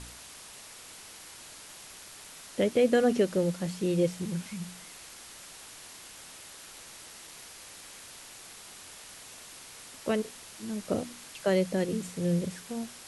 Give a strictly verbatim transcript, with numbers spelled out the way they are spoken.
だいたいどの曲も歌詞いいですもんね。他になんか聞かれたりするんですか？